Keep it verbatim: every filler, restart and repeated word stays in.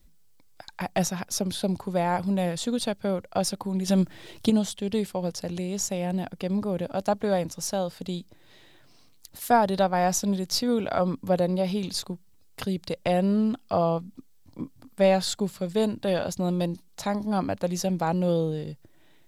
altså, som, som kunne være, hun er psykoterapeut, og så kunne hun ligesom give noget støtte i forhold til at læse sagerne og gennemgå det. Og der blev jeg interesseret, fordi før det, der var jeg sådan lidt i tvivl om, hvordan jeg helt skulle gribe det an, og hvad jeg skulle forvente og sådan noget, men tanken om, at der ligesom var noget,